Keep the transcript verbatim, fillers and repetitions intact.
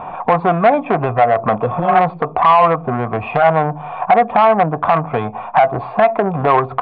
was a major development to harness the power of the River Shannon at a time when the country had the second lowest